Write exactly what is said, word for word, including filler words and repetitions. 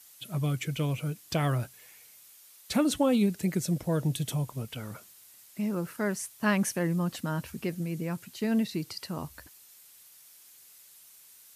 about your daughter, Dara. Tell us why you think it's important to talk about Dara. Okay, well, first, thanks very much, Matt, for giving me the opportunity to talk.